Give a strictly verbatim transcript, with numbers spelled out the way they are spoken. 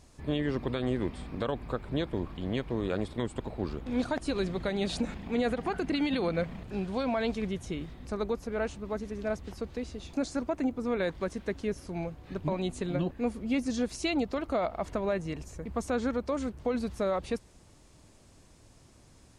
Я не вижу, куда они идут. Дорог как нету, и нету, и они становятся только хуже. Не хотелось бы, конечно. У меня зарплата три миллиона. Двое маленьких детей. Целый год собираюсь, чтобы платить один раз пятьсот тысяч. Наша зарплата не позволяет платить такие суммы дополнительно. Ну, ну, ездят же все, не только автовладельцы. И пассажиры тоже пользуются общественным.